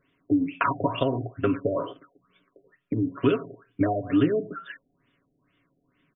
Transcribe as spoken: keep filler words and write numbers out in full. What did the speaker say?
the alcoholics themselves. In Cliff Mad Libs,